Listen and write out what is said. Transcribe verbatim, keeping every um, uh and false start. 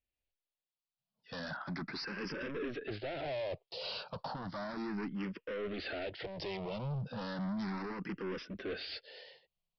Yeah, one hundred percent. Is, is, is that a, a core value that you've always had from day one? Um, you know, a lot of people listen to this